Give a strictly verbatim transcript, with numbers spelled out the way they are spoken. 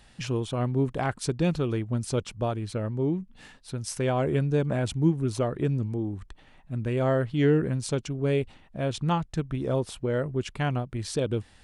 Angels are moved accidentally when such bodies are moved, since they are in them as movers are in the moved, and they are here in such a way as not to be elsewhere, which cannot be said of